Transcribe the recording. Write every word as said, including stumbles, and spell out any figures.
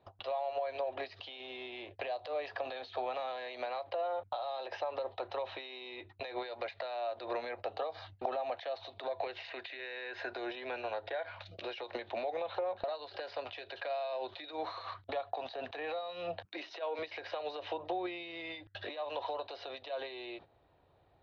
двама мои много близки приятела. Искам да им спомена имената. Александър Петров и неговия баща Добромир Петров. Голяма част от това, което се случи, е, се дължи именно на тях, защото ми помогнаха. Радостен съм, че така отидох, бях концентриран, изцяло мислех само за футбол и явно хората са видяли